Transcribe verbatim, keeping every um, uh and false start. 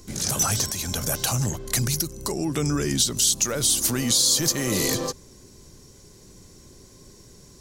The light at the end of that tunnel can be the golden rays of Stress-Free City.